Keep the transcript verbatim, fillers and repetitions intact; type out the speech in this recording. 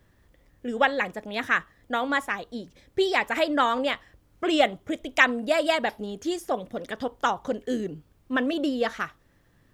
หรือวันหลังจากนี้ค่ะน้องมาสายอีกพี่อยากจะให้น้องเนี่ยเปลี่ยนพฤติกรรมแย่ๆแบบนี้ที่ส่งผลกระทบต่อคนอื่นมันไม่ดีอะค่ะ